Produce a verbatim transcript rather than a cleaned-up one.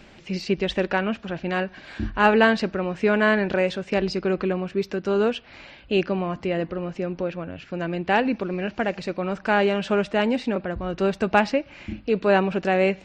sitios cercanos, pues al final hablan, se promocionan en redes sociales, yo creo que lo hemos visto todos, y como actividad de promoción pues bueno, es fundamental, y por lo menos para que se conozca ya no solo este año, sino para cuando todo esto pase y podamos otra vez